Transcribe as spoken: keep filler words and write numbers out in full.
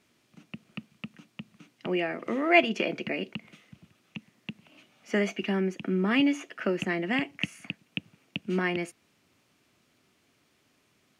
And we are ready to integrate. So this becomes minus cosine of x minus